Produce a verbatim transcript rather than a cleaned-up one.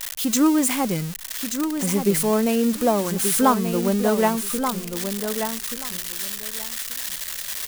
He drew his head in, he drew his as head if before an aimed blow, and flung the window round quickly.